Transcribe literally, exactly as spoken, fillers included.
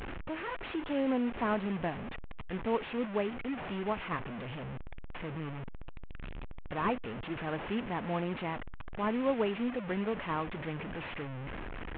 Perhaps she came and found him burnt, and thought she would wait and see what happened to him, said Nina. But I think you fell asleep that morning, Jack, while you were waiting for Brindle Cow to drink at the stream.